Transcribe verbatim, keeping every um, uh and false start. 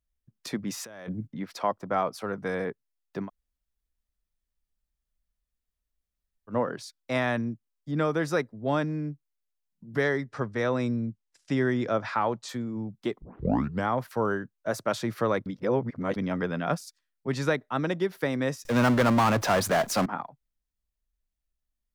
to be said. You've talked about sort of the entrepreneurs. And, you know, there's like one very prevailing theory of how to get now for, especially for like people who might be younger than us, which is like, I'm going to get famous and then I'm going to monetize that somehow.